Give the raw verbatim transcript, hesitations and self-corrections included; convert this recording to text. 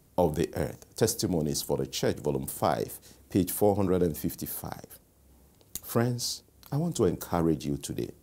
of the earth. Testimonies for the Church, Volume five, page four hundred fifty-five. Friends, I want to encourage you today.